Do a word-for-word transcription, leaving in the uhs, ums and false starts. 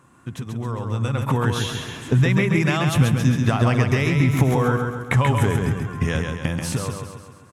to the world. And then, of course, they made the announcement like a day before COVID hit. And so